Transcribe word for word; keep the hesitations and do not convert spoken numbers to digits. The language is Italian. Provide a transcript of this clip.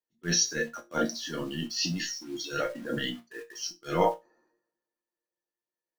di queste apparizioni si diffuse rapidamente e superò